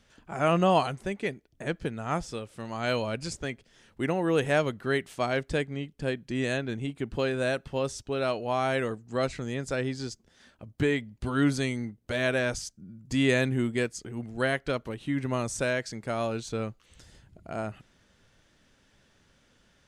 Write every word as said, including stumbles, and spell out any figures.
I don't know. I'm thinking Epinasa from Iowa. I just think we don't really have a great five technique type D end, and he could play that plus split out wide or rush from the inside. He's just a big, bruising, badass D end who gets who racked up a huge amount of sacks in college. So, uh,